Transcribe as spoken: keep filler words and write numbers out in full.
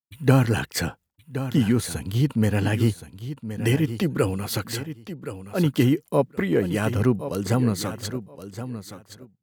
डर लाग्छ कि यो सङ्गीत मेरा लागि धेरै तीव्र हुन सक्छ अनि केही अप्रिय यादहरू बल्झाउन सक्छ।